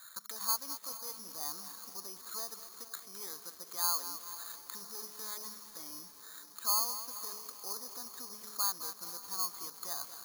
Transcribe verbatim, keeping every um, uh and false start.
After having forbidden them with a threat of six years at the galleys to sojourn in Spain, Charles the Fifth ordered them to leave Flanders under penalty of death.